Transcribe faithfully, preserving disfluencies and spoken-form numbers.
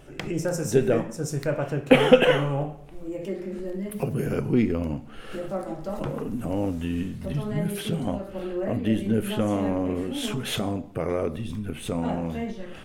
Et ça, ça s'est, fait, ça s'est fait à partir de quel, quel moment? Il y a quelques années. Oh, ben, oui, en, il n'y a pas longtemps. Euh, non, du, dix-neuf cents, Noël, en dix-neuf cent soixante, par là, dix-neuf cents